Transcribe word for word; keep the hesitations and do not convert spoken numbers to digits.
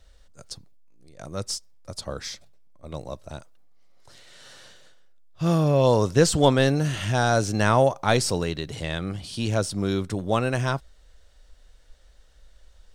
That's, yeah, that's, that's harsh. I don't love that. Oh, this woman has now isolated him. He has moved one and a half